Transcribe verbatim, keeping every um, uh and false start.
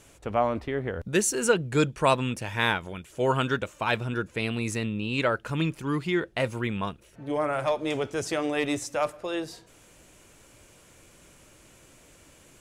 to volunteer here. This is a good problem to have when four hundred to five hundred families in need are coming through here every month. You want to help me with this young lady's stuff, please?